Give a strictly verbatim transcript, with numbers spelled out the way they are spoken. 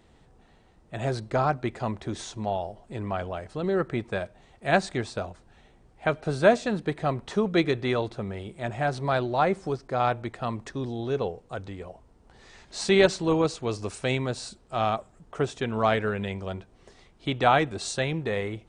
And has God become too small in my life? Let me repeat that. Ask yourself, have possessions become too big a deal to me, and has my life with God become too little a deal? C S Lewis was the famous uh, Christian writer in England. He died the same day